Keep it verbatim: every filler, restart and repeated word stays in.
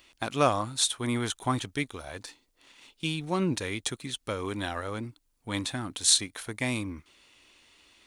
At last, when he was quite a big lad, he one day took his bow and arrow and went out to seek for game.